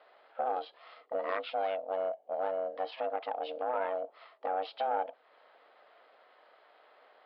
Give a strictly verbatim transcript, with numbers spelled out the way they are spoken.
for us. But actually, when, when the String Quartet was born, there was still